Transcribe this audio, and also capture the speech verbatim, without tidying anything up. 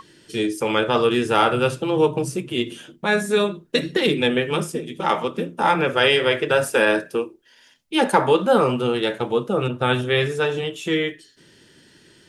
que são mais valorizadas, acho que eu não vou conseguir. Mas eu tentei, né? Mesmo assim, digo, ah, vou tentar, né? Vai, vai que dá certo. E acabou dando, e acabou dando. Então, às vezes, a gente